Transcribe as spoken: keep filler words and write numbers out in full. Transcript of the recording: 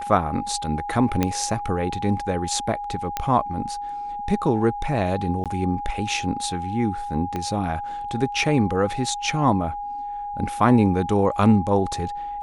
advanced and the company separated into their respective apartments, Pickle repaired in all the impatience of youth and desire to the chamber of his charmer, and finding the door unbolted,